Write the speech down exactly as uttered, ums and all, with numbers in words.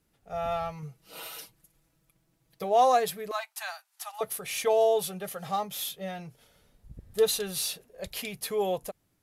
Um, the walleyes, we like to, to look for shoals and different humps, and this is a key tool to